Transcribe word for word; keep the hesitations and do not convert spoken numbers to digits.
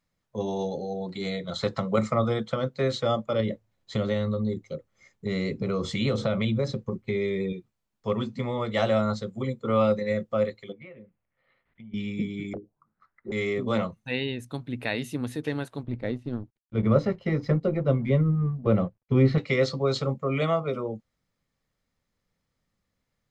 o, o que, no sé, están huérfanos derechamente, se van para allá, si no tienen dónde ir, claro. Eh, pero sí, o sea, mil veces, porque por último ya le van a hacer bullying, pero va a tener padres que lo quieren. Y eh, No bueno, sé, es complicadísimo, ese tema es complicadísimo. lo que pasa es que siento que también, bueno, tú dices que eso puede ser un problema, pero